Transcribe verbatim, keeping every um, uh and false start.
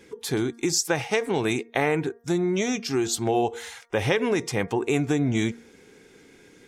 to is the heavenly and the New Jerusalem, or the heavenly temple in the New